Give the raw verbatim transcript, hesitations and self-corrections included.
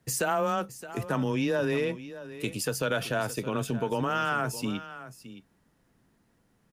empezaba esta movida de que quizás ahora ya se conoce un poco más y